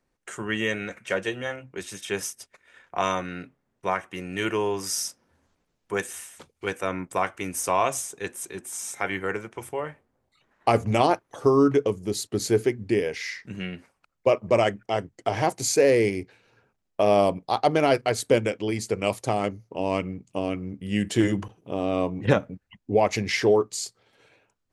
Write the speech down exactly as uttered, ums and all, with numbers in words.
Korean jjajangmyeon, which is just um black bean noodles with with um black bean sauce. It's it's have you heard of it before? I've not heard of the specific dish, hmm but but I I, I have to say, um, I, I mean, I, I spend at least enough time on on YouTube, um, Yeah. watching shorts.